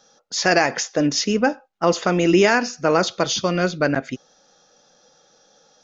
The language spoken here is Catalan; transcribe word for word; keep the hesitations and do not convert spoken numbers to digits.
Serà extensiva als familiars de les persones beneficiàries.